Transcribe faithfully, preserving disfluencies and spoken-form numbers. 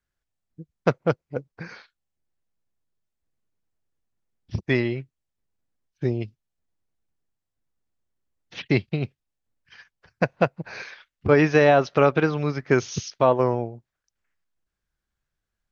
Sim, sim, sim. Pois é, as próprias músicas falam.